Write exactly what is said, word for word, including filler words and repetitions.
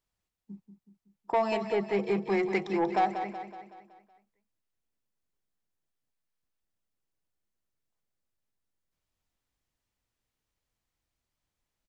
con el que te, eh, pues te equivocaste.